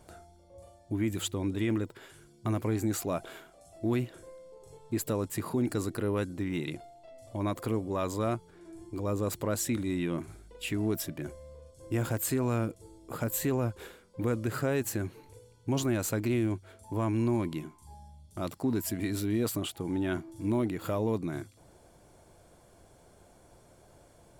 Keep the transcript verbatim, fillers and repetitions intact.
Увидев, что он дремлет, она произнесла «Ой!» и стала тихонько закрывать двери. Он открыл глаза, глаза спросили ее «Чего тебе?» «Я хотела... хотела... Вы отдыхаете? Можно я согрею вам ноги?» «Откуда тебе известно, что у меня ноги холодные?»